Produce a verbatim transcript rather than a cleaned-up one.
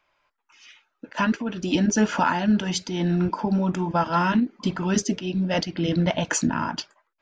Bekannt wurde die Insel vor allem durch den Komodowaran, die größte gegenwärtig lebende Echsenart.